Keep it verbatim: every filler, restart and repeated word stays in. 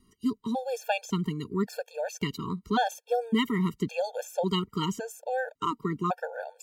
You'll always find something that works with your schedule. Plus, you'll never have to deal with sold-out classes or awkward locker rooms.